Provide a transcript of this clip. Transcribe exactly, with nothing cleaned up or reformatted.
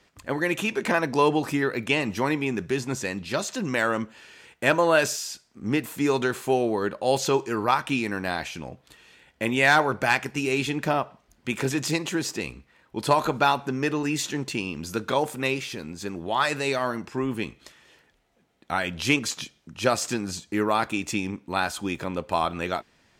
And we're going to keep it kind of global here. Again, joining me in the business end, Justin Meram, M L S midfielder forward, also Iraqi international. And yeah, we're back at the Asian Cup because it's interesting. We'll talk about the Middle Eastern teams, the Gulf nations, and why they are improving. I jinxed Justin's Iraqi team last week on the pod, and they got